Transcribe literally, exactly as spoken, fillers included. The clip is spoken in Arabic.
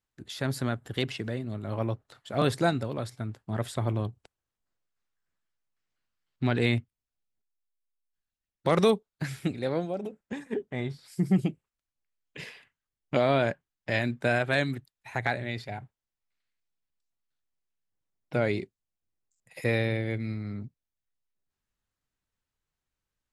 الشمس ما بتغيبش باين ولا غلط؟ مش أو ايسلندا، ولا ايسلندا، ما اعرفش صح ولا غلط. امال ايه؟ برضو اليابان برضو. ماشي. اه، انت فاهم بتضحك على ماشي يا عم. طيب. أم...